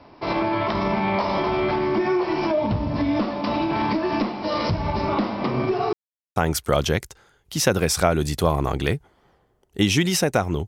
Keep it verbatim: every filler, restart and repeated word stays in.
Thanks Project, qui s'adressera à l'auditoire en anglais, et Julie Saint-Arnaud,